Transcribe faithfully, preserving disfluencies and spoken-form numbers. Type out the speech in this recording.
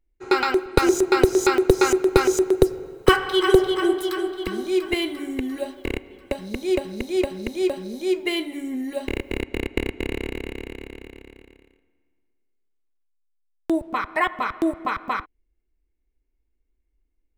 Libellule. Libellule. Upa, rapa, upa, pa.